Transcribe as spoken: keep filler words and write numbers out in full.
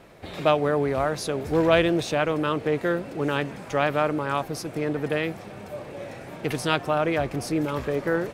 about where we are. So we're right in the shadow of Mount Baker. When I drive out of my office at the end of the day, if it's not cloudy, I can see Mount Baker.